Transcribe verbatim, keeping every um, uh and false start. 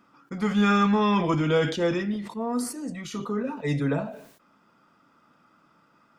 devient membre de l'Académie française du chocolat et de la